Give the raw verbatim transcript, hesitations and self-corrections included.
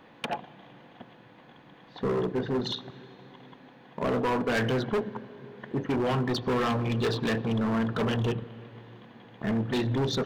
So this is all about the address book. If you want this program, you just let me know and comment it, and please do subscribe.